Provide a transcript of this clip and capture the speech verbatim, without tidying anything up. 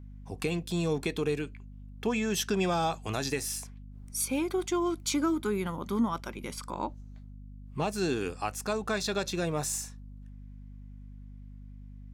保険金を受け取れるという仕組みは同じです。制度上違うというのはどのあたりですか？まず扱う会社が違います。